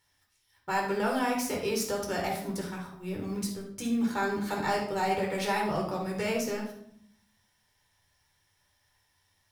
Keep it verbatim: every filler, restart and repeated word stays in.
Maar het belangrijkste is dat we echt moeten gaan groeien. We moeten dat team gaan, gaan uitbreiden. Daar zijn we ook al mee bezig.